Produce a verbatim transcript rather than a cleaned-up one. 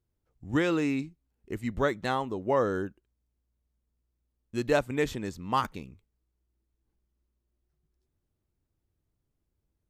really, if you break down the word, the definition is mocking.